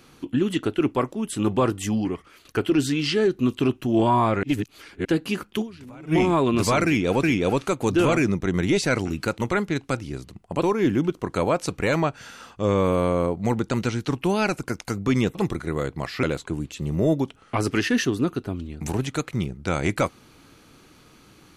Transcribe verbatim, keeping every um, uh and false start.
Люди, которые паркуются на бордюрах, которые заезжают на тротуары. Таких тоже дворы, мало. На дворы, а вот, а вот как вот да. дворы, например, есть орлы, ну прямо перед подъездом, которые любят парковаться прямо, э, может быть, там даже и тротуара-то как, как бы нет, потом прикрывают машины, коляской выйти не могут. А запрещающего знака там нет? Вроде как нет, да. И как?